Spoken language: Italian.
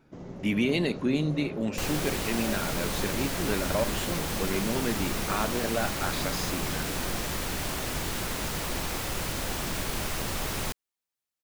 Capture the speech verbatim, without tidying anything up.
Diviene quindi un supercriminale al servizio della Robson con il nome di Ade la Assassina.